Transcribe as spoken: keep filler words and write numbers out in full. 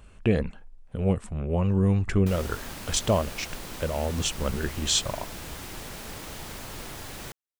in and went from one room to another, astonished at all the splendor he saw.